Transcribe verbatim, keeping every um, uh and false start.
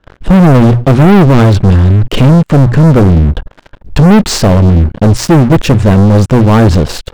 Finally, a very wise man came from Cumberland to meet Solomon and see which of them was the wisest.